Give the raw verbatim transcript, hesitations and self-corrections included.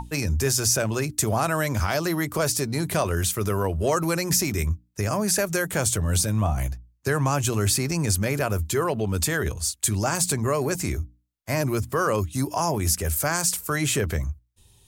and disassembly to honoring highly requested new colors for their award-winning seating, they always have their customers in mind. Their modular seating is made out of durable materials to last and grow with you. And with Burrow, you always get fast, free shipping.